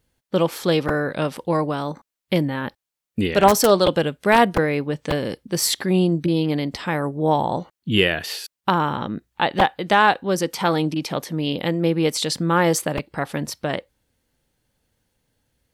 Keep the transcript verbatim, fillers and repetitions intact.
little flavor of Orwell in that. Yeah. But also a little bit of Bradbury with the, the screen being an entire wall. Yes. Um, I, that that was a telling detail to me, and maybe it's just my aesthetic preference, but